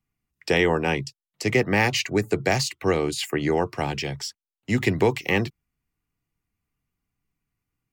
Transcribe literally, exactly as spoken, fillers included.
day or night, to get matched with the best pros for your projects. You can book and